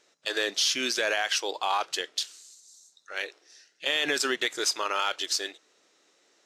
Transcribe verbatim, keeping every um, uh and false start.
and then choose that actual object, right? And there's a ridiculous amount of objects in